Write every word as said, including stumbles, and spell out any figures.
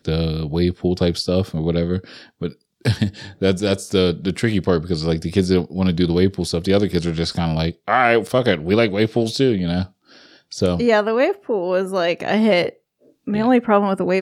the wave pool type stuff or whatever. But that's that's the the tricky part, because like the kids that want to do the wave pool stuff, the other kids are just kind of like, all right, fuck it, we like wave pools too, you know. So yeah, the wave pool was like a hit. The yeah. only problem with the wave